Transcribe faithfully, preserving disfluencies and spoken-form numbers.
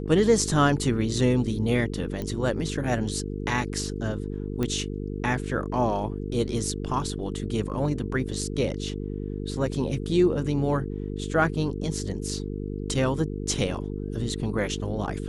But it is time to resume the narrative and to let Mister Adams' acts, of which, after all, it is possible to give only the briefest sketch, selecting a few of the more striking incidents, tell the tale of his congressional life.